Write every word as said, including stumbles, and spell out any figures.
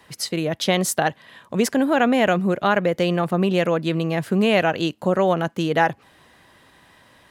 fria tjänster. Och vi ska nu höra mer om hur arbetet inom familjerådgivningen fungerar i coronatider.